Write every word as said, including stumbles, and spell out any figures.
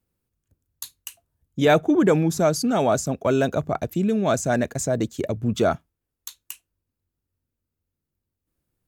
Yakubu da Musa suna wasan ƙwallon ƙafa a filin wasa na ƙasa da ke Abuja.